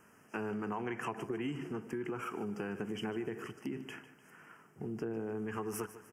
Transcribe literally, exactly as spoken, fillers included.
Ähm, eine andere Kategorie natürlich und äh, dann wirst du auch wieder rekrutiert. Und äh, man kann das